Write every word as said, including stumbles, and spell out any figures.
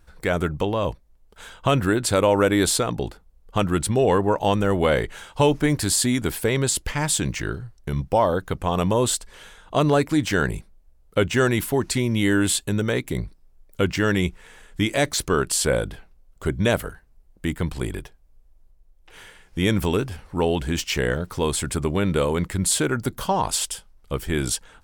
gathered below. Hundreds had already assembled. Hundreds more were on their way, hoping to see the famous passenger embark upon a most unlikely journey, a journey fourteen years in the making, a journey the experts said could never be completed. The invalid rolled his chair closer to the window and considered the cost of his